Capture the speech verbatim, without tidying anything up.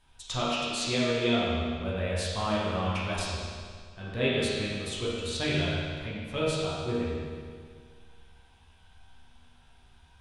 touched Sierra Leone, where they espied a large vessel, and Davis, being the swifter sailor, came first up with him.